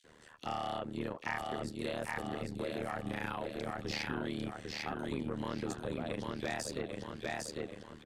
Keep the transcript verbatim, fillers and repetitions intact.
Um, you know, after his death and, and where they are now, they are Bashiri, uh, Queen Ramonda, Queen Ramonda, Bassett, Bassett.